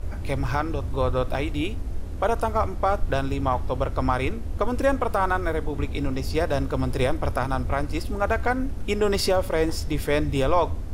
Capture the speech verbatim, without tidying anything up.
kemhan titik go titik i d, pada tanggal empat dan lima Oktober kemarin, Kementerian Pertahanan Republik Indonesia dan Kementerian Pertahanan Prancis mengadakan Indonesia-France Defense Dialogue